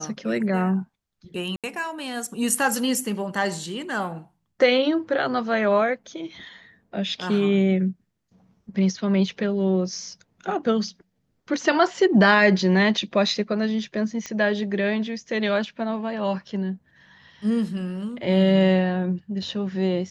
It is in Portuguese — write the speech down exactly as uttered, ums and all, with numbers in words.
Nossa, que Pois é, legal. bem legal mesmo. E os Estados Unidos tem vontade de ir, não? Tenho para Nova York, acho Aham. que principalmente pelos, ah, pelos, por ser uma cidade, né? Tipo, acho que quando a gente pensa em cidade grande, o estereótipo é Nova York, né? Uhum, uhum. É, deixa eu ver.